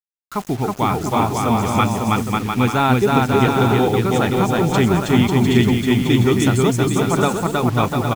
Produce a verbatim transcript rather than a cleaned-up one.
khắc phục hậu quả và xâm nhập mặn. Ngoài ra, tiếp tục thực hiện đồng bộ các giải pháp công trình, công trình, định hướng sản xuất, hoạt động, hoạt động, hoạt động.